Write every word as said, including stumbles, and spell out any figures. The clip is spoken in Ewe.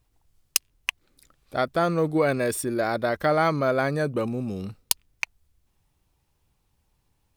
Tatanogo ene si le aɖaka la me la nye gbemumu.